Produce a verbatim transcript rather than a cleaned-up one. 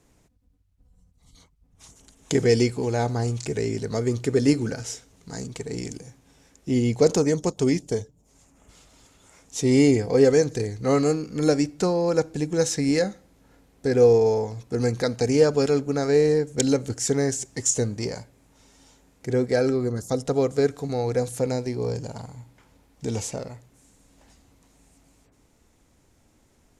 Qué película más increíble. Más bien, qué películas más increíbles. ¿Y cuánto tiempo estuviste? Sí, obviamente. No, no, no la he visto las películas seguidas, pero, pero me encantaría poder alguna vez ver las versiones extendidas. Creo que algo que me falta por ver como gran fanático de la, de la saga.